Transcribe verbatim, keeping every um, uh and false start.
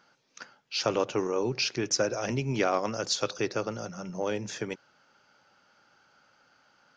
Charlotte Roach gilt seit einigen Jahren als Vertreterin einer neuen feministischen